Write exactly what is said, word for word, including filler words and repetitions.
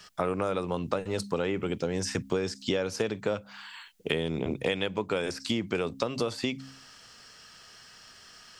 alguna de las montañas por ahí, porque también se puede esquiar cerca en, en época de esquí, pero tanto así